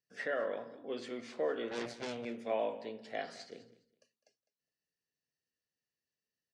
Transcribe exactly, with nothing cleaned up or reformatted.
Carroll was reported as being involved in casting.